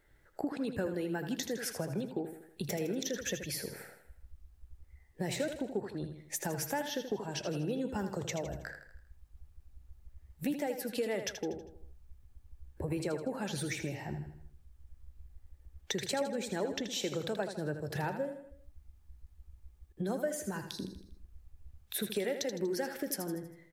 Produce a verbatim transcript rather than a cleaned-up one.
Kuchni pełnej magicznych składników i tajemniczych przepisów. Na środku kuchni stał starszy kucharz o imieniu Pan Kociołek. „Witaj, cukiereczku”, powiedział kucharz z uśmiechem. „Czy chciałbyś nauczyć się gotować nowe potrawy?” Nowe smaki. Cukiereczek był zachwycony